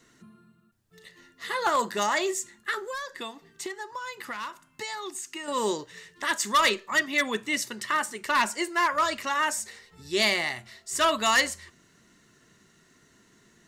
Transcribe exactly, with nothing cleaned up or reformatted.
Hello guys, and welcome to the Minecraft Build School! That's right, I'm here with this fantastic class. Isn't that right, class? Yeah. So guys,